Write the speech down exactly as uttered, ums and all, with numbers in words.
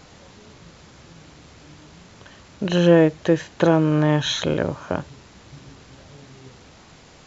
джой ты странная шлюха